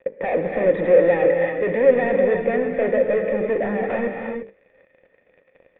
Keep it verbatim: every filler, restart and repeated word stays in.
that was someone to do it loud. They do it loud with them so that they can put out.